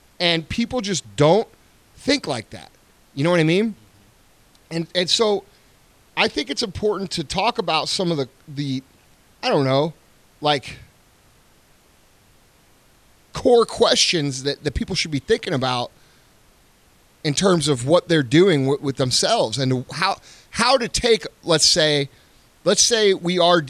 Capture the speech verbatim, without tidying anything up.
And people just don't think like that. You know what I mean? And and so I think it's important to talk about some of the, the I don't know, like core questions that, that people should be thinking about in terms of what they're doing with, with themselves and how how to take, let's say, let's say we are